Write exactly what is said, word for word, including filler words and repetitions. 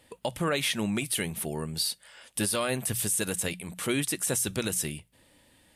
operational metering forums designed to facilitate improved accessibility